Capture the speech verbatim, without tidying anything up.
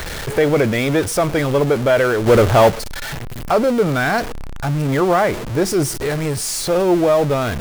If they would have named it something a little bit better, it would have helped. Other than that, I mean, you're right. This is, I mean, it's so well done.